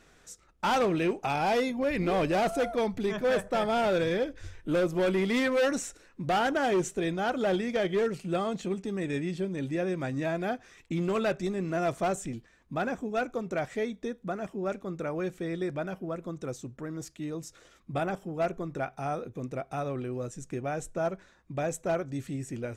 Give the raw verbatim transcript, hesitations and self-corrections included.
A W. Ay, güey, no, ya se complicó esta madre, ¿eh? Los Bolilivers van a estrenar la Liga Girls Launch Ultimate Edition el día de mañana y no la tienen nada fácil. Van a jugar contra Hated, van a jugar contra U F L, van a jugar contra Supreme Skills, van a jugar contra A, contra A W, así es que va a estar, va a estar difícil.